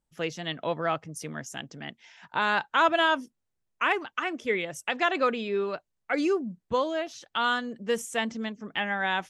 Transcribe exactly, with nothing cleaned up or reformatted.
inflation and overall consumer sentiment. Uh, Abhinav, I'm, I'm curious. I've got to go to you. Are you bullish on the sentiment from N R F